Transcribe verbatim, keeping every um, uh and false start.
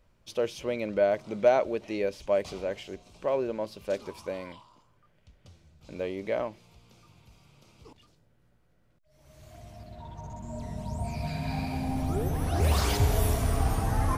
start swinging back. The bat with the uh, spikes is actually probably the most effective thing. And there you go.